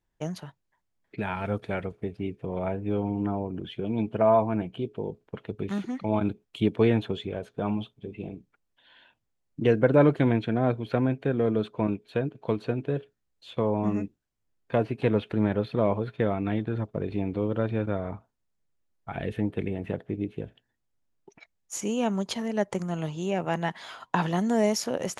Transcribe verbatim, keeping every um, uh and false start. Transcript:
pienso. Claro, claro que sí, todo ha sido una evolución y un trabajo en equipo, porque pues Ujú. como en equipo y en sociedad es que vamos creciendo. Y es verdad lo que mencionabas, justamente lo de los call cen- call center Ujú. son casi que los primeros trabajos que van a ir desapareciendo gracias a, a esa inteligencia artificial. Sí, a mucha de la tecnología van a, hablando de eso,